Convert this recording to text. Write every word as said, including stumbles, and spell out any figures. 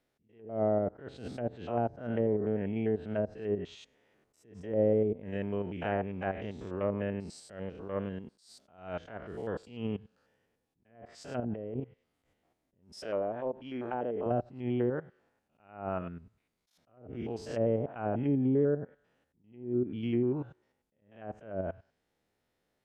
our Christmas message last Sunday, we're doing a New Year's message today, and then we'll be adding back into Romans, starting with Romans uh, chapter fourteen next Sunday. And so I hope you had a blessed New Year. Um, people say uh, New Year, New You, and that's a